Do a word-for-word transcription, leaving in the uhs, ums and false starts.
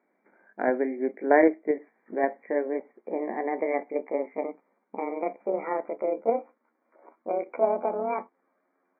I will utilize this web service in another application, and let's see how to do this. We'll create a new app.